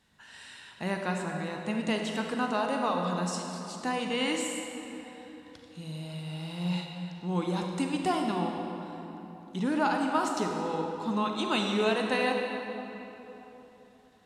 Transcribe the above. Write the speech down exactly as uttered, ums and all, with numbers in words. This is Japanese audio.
綾川さんがやってみたい企画などあればお話聞きたいです。えー、もうやってみたいのいろいろありますけど、この今言われたや